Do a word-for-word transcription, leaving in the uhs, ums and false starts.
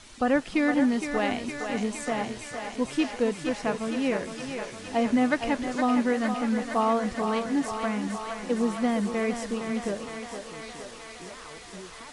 Butter cured in this way, it is said, will keep good for several years. I have never kept it longer than from the fall until late in the spring. It was then very sweet and good.